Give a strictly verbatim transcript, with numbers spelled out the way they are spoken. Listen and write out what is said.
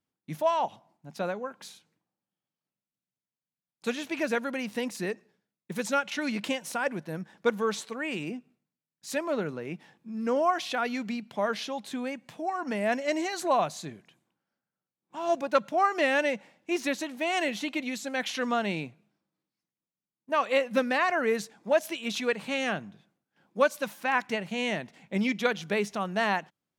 you fall. That's how that works. So just because everybody thinks it, if it's not true, you can't side with them. But verse three, similarly, nor shall you be partial to a poor man in his lawsuit. Oh, but the poor man, he's disadvantaged. He could use some extra money. No, it, the matter is, what's the issue at hand? What's the fact at hand? And you judge based on that.